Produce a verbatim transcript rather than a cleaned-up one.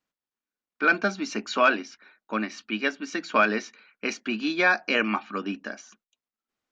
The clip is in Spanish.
Plantas bisexuales, con espigas bisexuales; espiguilla hermafroditas.